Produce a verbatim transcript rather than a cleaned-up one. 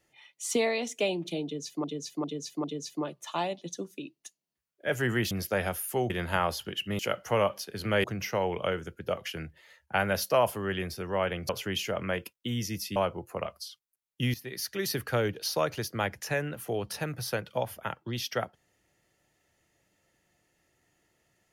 Serious game changers for my, for my, for my, for my tired little feet. Every regions they have full in-house, which means Strap product is made control over the production, and their staff are really into the riding. Helps Restrap make easy to reliable products. Use the exclusive code cyclist mag ten for ten percent off at Restrap.